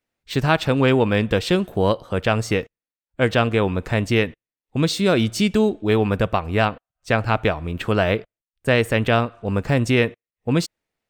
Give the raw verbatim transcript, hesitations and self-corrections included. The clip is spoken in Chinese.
使它成为我们的生活和彰显。二章给我们看见，我们需要以基督为我们的榜样，将它表明出来。在三章，我们看见我们